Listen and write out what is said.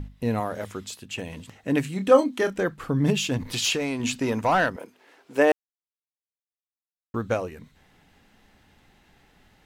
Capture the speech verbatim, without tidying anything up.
in our efforts to change. And if you don't get their permission to change the environment, then rebellion.